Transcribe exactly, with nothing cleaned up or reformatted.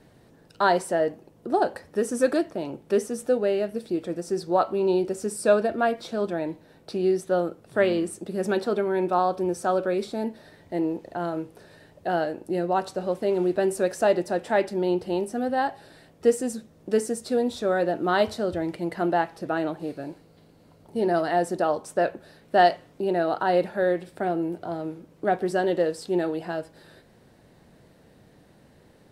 I said, look, this is a good thing. This is the way of the future. This is what we need. This is so that my children, to use the phrase, because my children were involved in the celebration and um, uh, you know, watched the whole thing, and we've been so excited, so I've tried to maintain some of that. This is, this is to ensure that my children can come back to Vinyl Haven, you know, as adults, that, that you know, I had heard from um, representatives, you know, we have